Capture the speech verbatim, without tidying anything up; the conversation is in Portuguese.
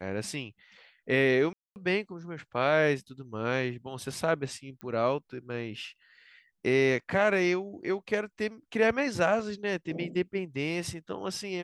cara. Assim, é, eu me dou bem com os meus pais e tudo mais. Bom, você sabe assim por alto, mas é, cara, eu, eu quero ter, criar minhas asas, né? Ter minha independência. Então, assim,